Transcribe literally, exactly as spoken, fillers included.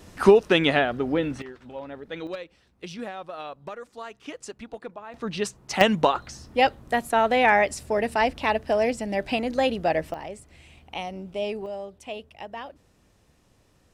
Cool thing you have, the wind's here blowing everything away, is you have uh, butterfly kits that people can buy for just ten bucks. Yep, that's all they are. It's four to five caterpillars, and they're painted lady butterflies, and they will take about